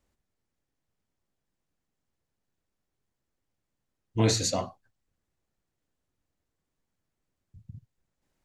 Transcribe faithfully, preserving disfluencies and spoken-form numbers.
Oui, c'est ça.